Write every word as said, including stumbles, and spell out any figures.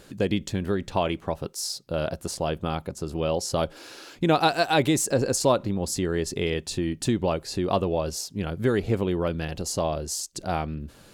They did turn very tidy profits uh, at the slave markets as well. So, you know, I, I guess a, a slightly more serious air to two blokes who otherwise, you know, very heavily romanticised um,